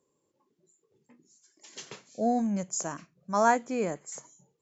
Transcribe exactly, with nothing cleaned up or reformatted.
умница молодец